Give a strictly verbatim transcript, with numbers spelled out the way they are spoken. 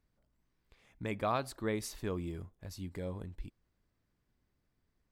May God's grace fill you as you go in peace.